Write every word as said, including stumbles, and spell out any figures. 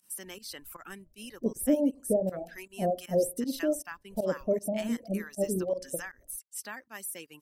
Destination for unbeatable savings, from premium gifts to show-stopping flowers and irresistible desserts. Start by saving